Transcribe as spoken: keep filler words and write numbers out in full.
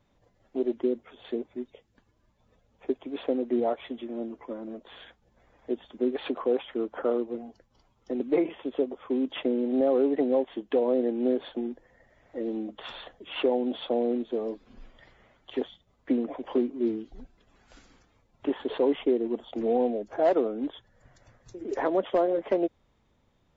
with a dead Pacific, fifty percent of the oxygen on the planet. It's the biggest sequester of carbon and the basis of the food chain. Now everything else is dying in this and, and showing signs of just being completely disassociated with its normal patterns. How much longer can it